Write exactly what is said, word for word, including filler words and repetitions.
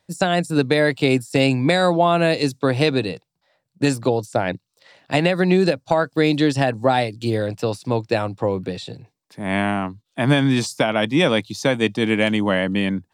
signs to the barricades saying marijuana is prohibited. This gold sign. I never knew that park rangers had riot gear until Smoke Down Prohibition. Damn. And then just that idea, like you said, they did it anyway. I mean,